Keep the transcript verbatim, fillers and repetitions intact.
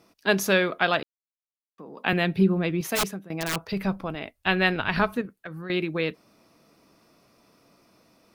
And so I like people, and then people maybe say something and I'll pick up on it. And then I have the, a really weird